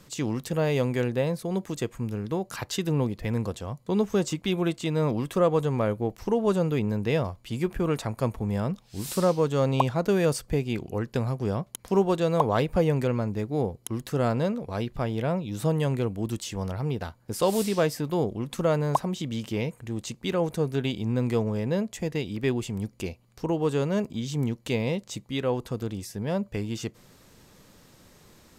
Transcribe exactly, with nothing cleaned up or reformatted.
브릿지 울트라에 연결된 소노프 제품들도 같이 등록이 되는 거죠. 소노프의 직비 브릿지는 울트라 버전 말고 프로 버전도 있는데요. 비교표를 잠깐 보면 울트라 버전이 하드웨어 스펙이 월등하고요. 프로 버전은 와이파이 연결만 되고 울트라는 와이파이랑 유선 연결 모두 지원을 합니다. 서브 디바이스도 울트라는 삼십이 개, 그리고 직비 라우터들이 있는 경우에는 최대 이백오십육 개, 프로 버전은 이십육 개의 직비 라우터들이 있으면 백이십